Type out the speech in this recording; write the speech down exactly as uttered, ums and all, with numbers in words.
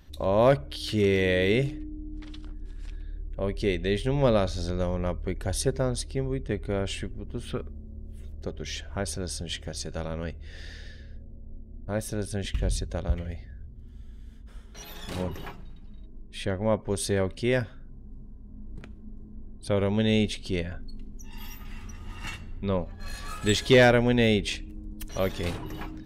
Ok. Ok, deci nu mă lasă să dau înapoi. Caseta, în schimb, uite că aș fi putut să... Totuși, hai să lăsăm și caseta la noi. Hai să lăsăm și caseta la noi. Bun. Și acum pot să iau cheia? Sau rămâne aici cheia? Nu. Deci cheia rămâne aici. Ok.